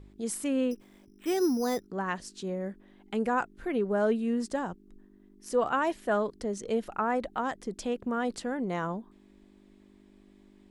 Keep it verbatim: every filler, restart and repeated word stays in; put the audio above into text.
You see, Jim went last year and got pretty well used up, so I felt as if I'd ought to take my turn now.